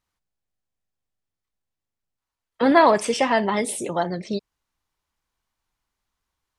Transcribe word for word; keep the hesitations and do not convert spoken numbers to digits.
嗯，那我其实还蛮喜欢的，披